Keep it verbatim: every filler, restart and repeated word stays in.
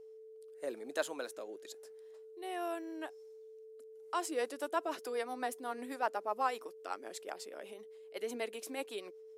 Helmi, mitä sun mielestä on uutiset? Ne on asioita, joita tapahtuu ja mun mielestä ne on hyvä tapa vaikuttaa myöskin asioihin. Et esimerkiksi mekin